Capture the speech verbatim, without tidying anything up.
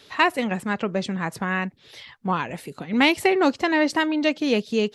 پس این قسمت رو بهشون حتما معرفی کنین. من یک سری نکته نوشتم اینجا که یکی یک